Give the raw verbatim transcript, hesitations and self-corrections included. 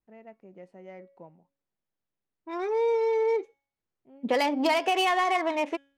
carrera que ya sea ya el cómo. Mm, yo le, yo le quería dar el beneficio